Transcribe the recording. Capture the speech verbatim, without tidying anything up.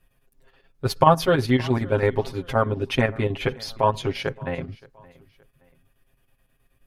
The sponsor has usually been able to determine the championship's sponsorship name.